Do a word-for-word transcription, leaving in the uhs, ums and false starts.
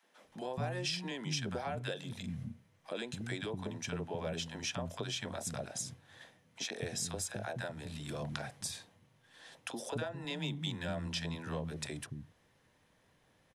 باورش نمیشه به هر دلیلی. حالا اینکه پیدا کنیم چرا باورش نمیشه هم خودش یه مسئله است. میشه احساس عدم لیاقت. تو خودم نمیبینم چنین رابطه‌ای تو